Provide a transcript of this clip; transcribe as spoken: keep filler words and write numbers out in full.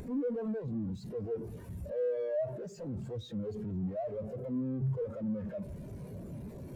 problema mesmo, quer dizer, é, até se eu não fosse um ex-presidiário, até para mim colocar no mercado